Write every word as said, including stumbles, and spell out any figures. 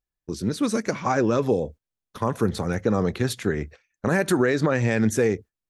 This was like a high level conference on economic history. And I had to raise my hand and say,